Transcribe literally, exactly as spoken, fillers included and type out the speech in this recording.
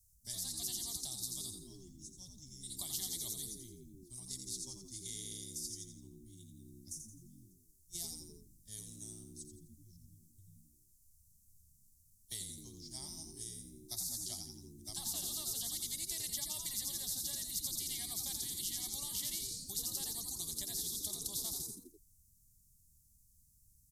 Beh, cosa, cosa ci hai portato, Salvatore? Sono dei biscotti che... Vieni qua, vicino al microfono. Sì, sono dei biscotti che si vedono qui in gastronomia. È un biscotto bene, lo diciamo, e da assaggiare. Da assaggiare, quindi venite in Regia Mobile se volete assaggiare i biscottini che hanno offerto gli amici della Boulangerie. Vuoi salutare qualcuno perché adesso è tutto il tuo staff?